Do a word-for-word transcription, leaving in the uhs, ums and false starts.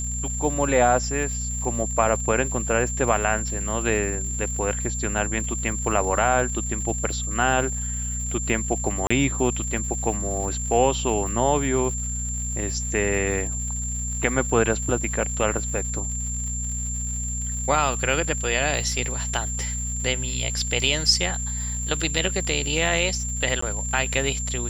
¿tú cómo le haces como para poder encontrar este balance, ¿no? De, de poder gestionar bien tu tiempo laboral, tu tiempo personal, tu tiempo como hijo, tu tiempo como esposo o novio. Este, ¿qué me podrías platicar tú al respecto? Wow, creo que te pudiera decir bastante. De mi experiencia, lo primero que te diría es, desde luego, hay que distribuir